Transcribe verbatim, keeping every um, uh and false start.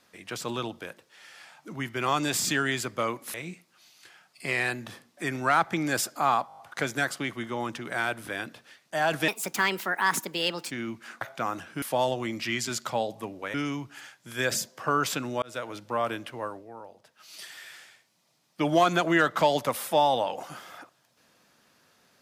just a little bit. We've been on this series about faith, and in wrapping this up, because next week we go into Advent, Advent it's a time for us to be able to reflect on who following Jesus called the way, who this person was that was brought into our world. The one that we are called to follow.